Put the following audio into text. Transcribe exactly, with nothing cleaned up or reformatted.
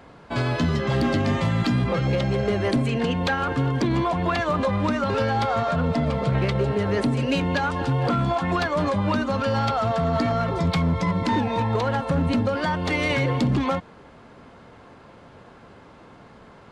Porque dime, vecinita, no puedo, no puedo hablar. Porque dime, vecinita, no puedo, no puedo hablar. Mi corazoncito late.